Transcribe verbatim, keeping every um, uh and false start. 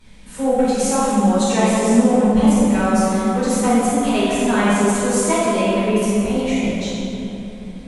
Four British sophomores dressed as Norman peasant girls were dispensing cakes and ices to a steadily increasing patronage.